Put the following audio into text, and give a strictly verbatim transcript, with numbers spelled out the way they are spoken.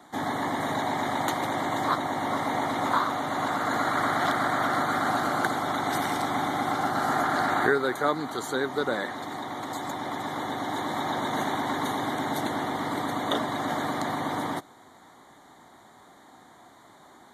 Here they come to save the day.